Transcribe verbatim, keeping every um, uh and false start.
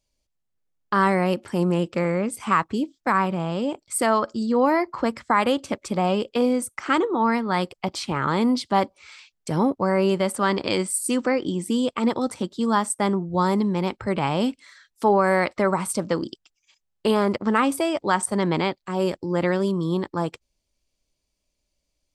All right, Playmakers, happy Friday. So your quick Friday tip today is kind of more like a challenge, but don't worry, this one is super easy and it will take you less than one minute per day for the rest of the week. And when I say less than a minute, I literally mean like